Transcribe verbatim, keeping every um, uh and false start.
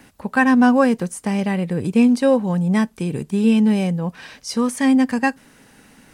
子から孫へと伝えられる遺伝情報になっている ディーエヌエー の詳細な科学